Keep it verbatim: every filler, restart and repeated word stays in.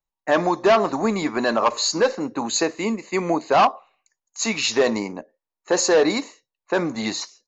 Amuda d win yebnan ɣef snat n tewsatin timuta d tigejdanin: tasarit, tamedyezt.